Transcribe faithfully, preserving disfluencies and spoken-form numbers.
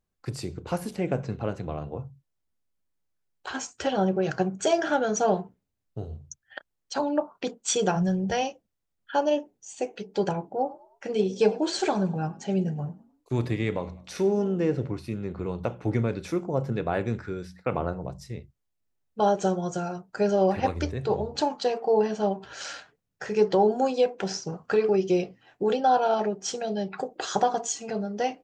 그치. 그 파스텔 같은 파란색 말하는 거야? 파스텔은 아니고 약간 쨍하면서 어. 청록빛이 나는데 하늘색 빛도 나고 근데 이게 호수라는 거야. 재밌는 건. 그거 되게 막 추운 데서 볼 수 있는 그런 딱 보기만 해도 추울 것 같은데 맑은 그 색깔 말하는 거 맞지? 맞아, 맞아. 그래서 대박인데? 햇빛도 어. 엄청 쬐고 해서 그게 너무 예뻤어. 그리고 이게 우리나라로 치면은 꼭 바다같이 생겼는데